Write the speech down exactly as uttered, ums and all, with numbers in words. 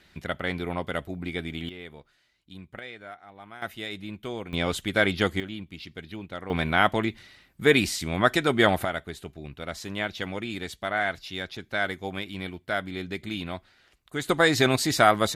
intraprendere un'opera pubblica di rilievo, in preda alla mafia e dintorni a ospitare i Giochi Olimpici per giunta a Roma e Napoli? Verissimo, ma che dobbiamo fare a questo punto? Rassegnarci a morire, spararci, accettare come ineluttabile il declino? Questo paese non si salva se